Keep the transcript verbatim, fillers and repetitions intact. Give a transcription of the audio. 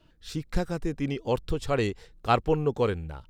শিক্ষাখাতে তিনি অর্থ ছাড়ে কার্পণ্য করেন না